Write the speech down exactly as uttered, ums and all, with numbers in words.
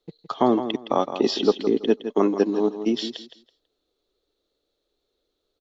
County Park is located on the northeast.